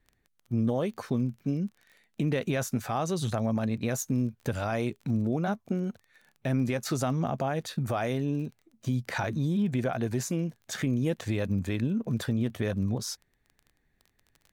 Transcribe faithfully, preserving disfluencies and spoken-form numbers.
Neukunden in der ersten Phase, so sagen wir mal in den ersten drei Monaten ähm, der Zusammenarbeit, weil die K I, wie wir alle wissen, trainiert werden will und trainiert werden muss.